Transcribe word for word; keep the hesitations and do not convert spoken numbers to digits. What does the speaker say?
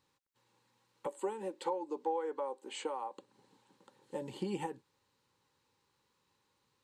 A friend had told the boy about the shop, and he had